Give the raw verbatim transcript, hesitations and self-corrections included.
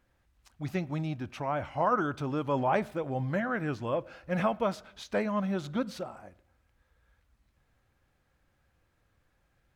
We think we need to try harder to live a life that will merit His love and help us stay on His good side.